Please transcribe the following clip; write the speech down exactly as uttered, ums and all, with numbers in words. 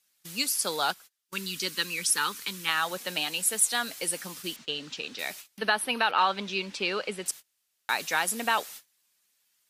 used to look when you did them yourself, and now with the Mani system is a complete game changer. The best thing about Olive and June too is it's dry. It dries in about